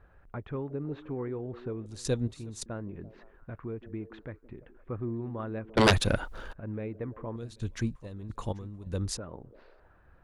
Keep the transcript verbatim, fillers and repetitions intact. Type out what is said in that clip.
I told them the story also of the seventeen Spaniards that were to be expected, for whom I left a letter, and made them promise to treat them in common with themselves.